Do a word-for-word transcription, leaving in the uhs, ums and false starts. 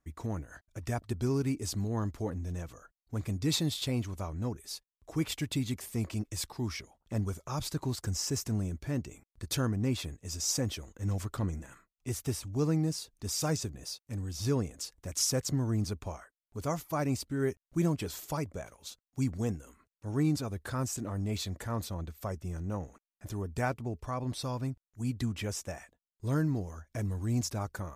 every corner, adaptability is more important than ever. When conditions change without notice, quick strategic thinking is crucial. And with obstacles consistently impending, determination is essential in overcoming them. It's this willingness, decisiveness, and resilience that sets Marines apart. With our fighting spirit, we don't just fight battles, we win them. Marines are the constant our nation counts on to fight the unknown. And through adaptable problem solving, we do just that. Learn more at marines dot com.